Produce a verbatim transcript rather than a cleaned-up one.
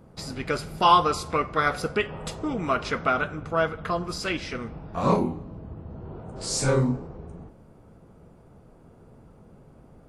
This is because Father spoke perhaps a bit too much about it in private conversation. Oh. So...